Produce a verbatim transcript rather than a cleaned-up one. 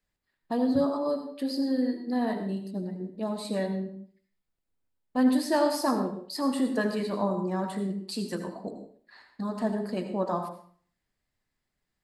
他就说哦，就是那你可能要先，反正就是要上上去登记说哦，你要去寄这个货，然后他就可以货到